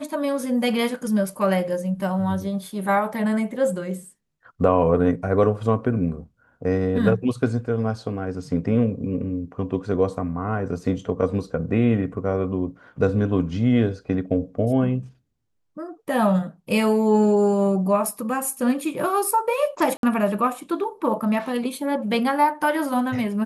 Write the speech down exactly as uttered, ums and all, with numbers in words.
também os hinos da igreja com os meus colegas, então a Uhum. gente vai alternando entre os dois. Da hora, hein? Agora eu vou fazer uma pergunta. É, das Hum. músicas internacionais, assim, tem um, um um cantor que você gosta mais, assim, de tocar as músicas dele, por causa do, das melodias que ele compõe? Então, eu gosto bastante. Eu sou bem eclética, na verdade, eu gosto de tudo um pouco. A minha playlist ela é bem aleatória zona mesmo.